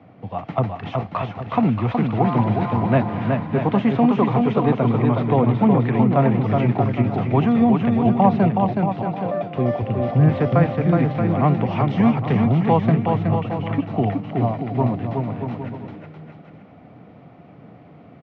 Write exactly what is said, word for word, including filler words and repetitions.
があるでしょうか。多分予測が多いと思うんですけどもね。で今年総務省が発表したデータによりますと、日本におけるインターネットの人口比率は ごじゅうよんてんごパーセント ということですね。世帯世帯率はなんと はちじゅうてんよんパーセント、結構なところまで